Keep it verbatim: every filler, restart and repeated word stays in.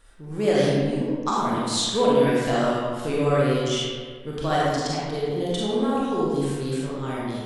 "Really, you are an extraordinary fellow, for your age," replied the detective in a tone not wholly free from irony.